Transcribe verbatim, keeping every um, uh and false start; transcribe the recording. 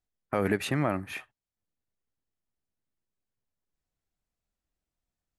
Ha, öyle bir şey mi varmış?